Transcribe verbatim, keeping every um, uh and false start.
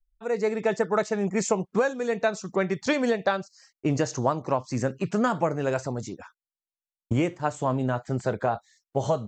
Average agriculture production increased from twelve million tons to twenty-three million tons in just one crop season. इतना बढ़ने लगा, समझिएगा। ये था स्वामीनाथन सर का बहुत